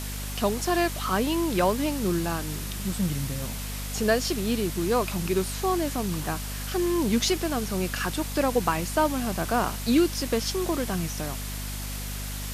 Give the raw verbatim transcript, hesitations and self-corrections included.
경찰의 과잉 연행 논란. 무슨 일인데요? 지난 십이일이고요. 경기도 수원에서입니다. 한 육십 대 남성이 가족들하고 말싸움을 하다가 이웃집에 신고를 당했어요.